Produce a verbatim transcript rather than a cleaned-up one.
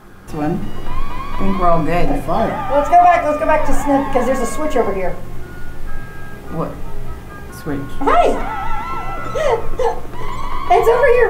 This one. I think we're all good. High five. Well, let's go back. Let's go back to Snip because there's a switch over here. What? Switch. Hi. It's over here.